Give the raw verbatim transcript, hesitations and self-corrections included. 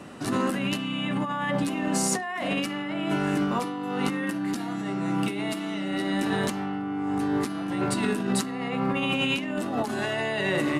Believe what you say, oh, you're coming again, coming to take me away.